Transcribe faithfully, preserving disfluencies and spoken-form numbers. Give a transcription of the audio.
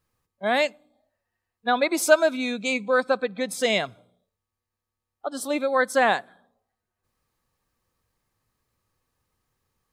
All right? Now, maybe some of you gave birth up at Good Sam. I'll just leave it where it's at.